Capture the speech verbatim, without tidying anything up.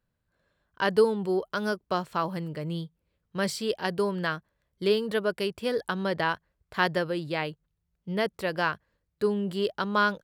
ꯑꯗꯣꯝꯕꯨ ꯑꯉꯛꯄ ꯐꯥꯎꯍꯟꯒꯅꯤ, ꯃꯁꯤ ꯑꯗꯣꯝꯅ ꯂꯦꯡꯗ꯭ꯔꯕ ꯀꯩꯊꯦꯜ ꯑꯃꯗ ꯊꯥꯗꯕ ꯌꯥꯏ ꯅꯠꯇ꯭ꯔꯒ ꯇꯨꯡꯒꯤ ꯑꯃꯥꯡ